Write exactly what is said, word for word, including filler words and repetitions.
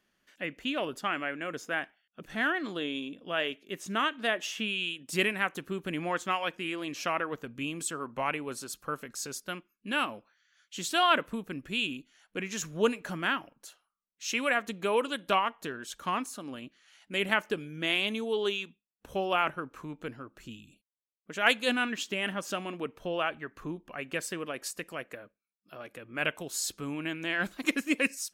I pee all the time. I've noticed that. Apparently, like, it's not that she didn't have to poop anymore. It's not like the alien shot her with a beam so her body was this perfect system. No. She still had to poop and pee, but it just wouldn't come out. She would have to go to the doctors constantly, and they'd have to manually pull out her poop and her pee. Which I can understand how someone would pull out your poop. I guess they would, like, stick, like, a like a medical spoon in there. Like,